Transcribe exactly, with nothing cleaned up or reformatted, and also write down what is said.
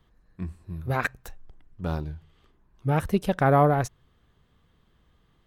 وقت. بله. وقتی که قرار است